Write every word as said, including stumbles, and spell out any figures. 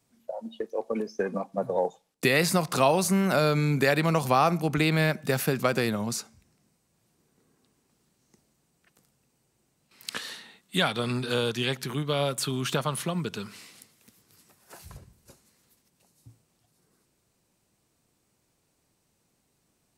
Da habe ich jetzt auf der Liste noch mal drauf. Der ist noch draußen, ähm, der hat immer noch Wadenprobleme, der fällt weiterhin aus. Ja, dann äh, direkt rüber zu Stefan Flom, bitte.